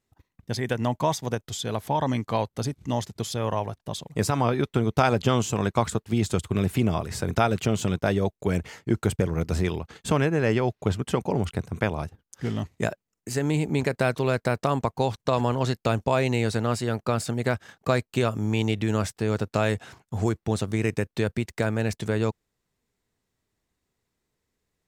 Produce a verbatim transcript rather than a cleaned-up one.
ja siitä, että ne on kasvatettu siellä farmin kautta, sitten nostettu seuraavalle tasolle. Ja sama juttu niin kuin Tyler Johnson oli kaksituhattaviisitoista, kun ne oli finaalissa, niin Tyler Johnson oli tämän joukkueen ykköspelureita silloin. Se on edelleen joukkueessa, mutta se on kolmoskentän pelaaja. Kyllä. Ja se, minkä tämä tulee, tämä Tampa kohtaamaan, osittain painii jo sen asian kanssa, mikä kaikkia minidynastioita tai huippuunsa viritettyjä pitkään menestyviä joukkueita